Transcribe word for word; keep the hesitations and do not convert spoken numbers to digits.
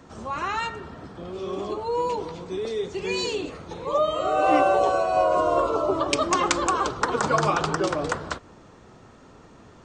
One, two, three. Let's go on, let's go on.